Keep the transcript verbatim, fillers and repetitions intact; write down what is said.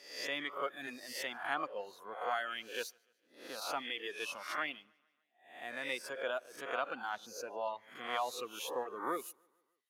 same equipment and, and same chemicals, requiring just you know, some maybe additional training. And then they took it up, took it up a notch and said, well, can we also restore the roof?